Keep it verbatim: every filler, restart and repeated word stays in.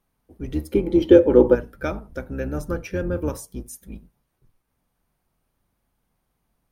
Vždycky když jde o Robertka, tak nenaznačujeme vlastnictví.